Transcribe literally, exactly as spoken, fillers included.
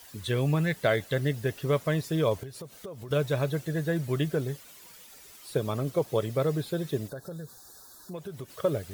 ଯେଉଁମାନେ ଟାଇଟାନିକ୍ ଦେଖିବା ପାଇଁ ସେଇ ଅଭିଶପ୍ତ ବୁଡ଼ା ଜାହାଜଟିରେ ଯାଇ ବୁଡ଼ିଗଲେ, ସେମାନଙ୍କ ପରିବାର ବିଷୟରେ ଚିନ୍ତା କଲେ ମୋତେ ଦୁଃଖ ଲାଗେ।